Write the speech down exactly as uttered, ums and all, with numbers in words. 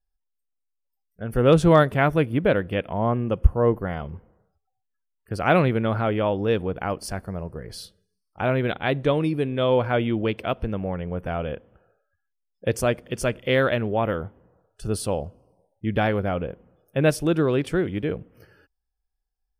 And for those who aren't Catholic, you better get on the program. Because I don't even know how y'all live without sacramental grace. I don't even I don't even know how you wake up in the morning without it. It's like it's like air and water to the soul. You die without it. And that's literally true. You do.